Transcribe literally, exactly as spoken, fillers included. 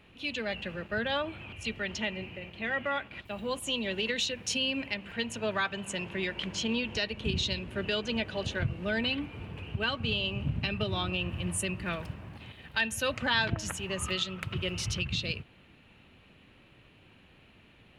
Thank you, Director Roberto, Superintendent Van Karabrook, the whole senior leadership team, and Principal Robinson for your continued dedication for building a culture of learning, well-being, and belonging in Simcoe. I'm so proud to see this vision begin to take shape.